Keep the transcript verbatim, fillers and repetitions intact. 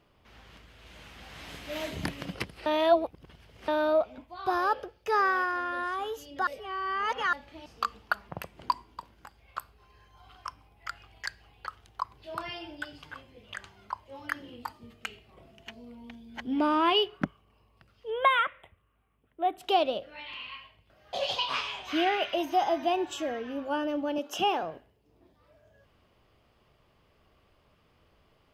Oh, oh, Bob, guys. Bob. My map. Let's get it. Here is the adventure you want to want to tell.